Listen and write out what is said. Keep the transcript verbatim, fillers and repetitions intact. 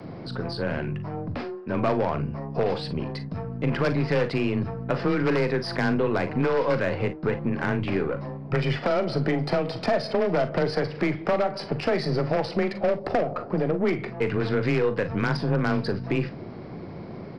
is concerned. Number one, horse meat. In twenty thirteen, a food-related scandal like no other hit Britain and Europe. British firms have been told to test all their processed beef products for traces of horse meat or pork within a week. It was revealed that massive amounts of beef